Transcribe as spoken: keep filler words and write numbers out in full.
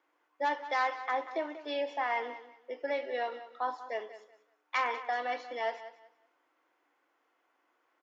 Note that activities and equilibrium constants and dimensionless.